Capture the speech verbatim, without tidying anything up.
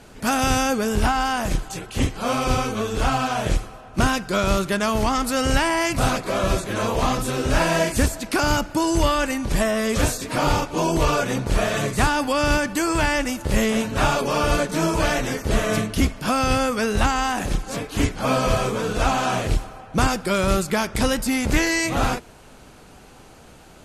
Her alive, to keep her alive. My girl's got no arms or legs. My girl's got no arms or legs. Just a couple wooden pegs. Just a couple wooden pegs. I would do anything. And I would do anything to keep her alive. To keep her alive. My girl's got color T V. My